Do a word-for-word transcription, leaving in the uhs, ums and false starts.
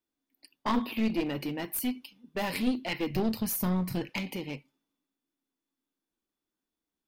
En plus des mathématiques, Barry avait d'autres centres intérêts.